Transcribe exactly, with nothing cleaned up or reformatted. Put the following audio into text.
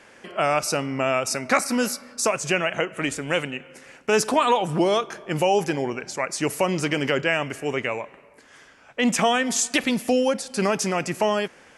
uh, some, uh, some customers, start to generate hopefully some revenue. But there's quite a lot of work involved in all of this, right? So your funds are going to go down before they go up. In time, skipping forward to nineteen ninety-five,